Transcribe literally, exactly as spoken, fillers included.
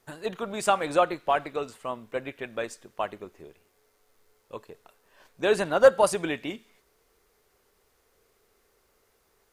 It could be some exotic particles from predicted by particle theory. Okay. There is another possibility